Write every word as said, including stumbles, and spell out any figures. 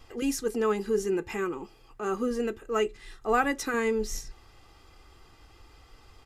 at least with knowing who's in the panel. Uh, who's in the, like, a lot of times